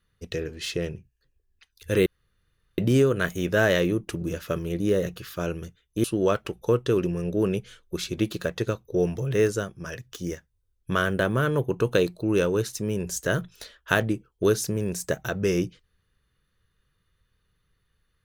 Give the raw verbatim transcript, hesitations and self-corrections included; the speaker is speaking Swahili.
televisheni, redio na idhaa ya YouTube ya Familia ya Kifalme, ili watu kote ulimwenguni kushiriki katika kuomboleza Malkia. Maandamano kutoka ikulu ya Westminster hadi Westminster Abbey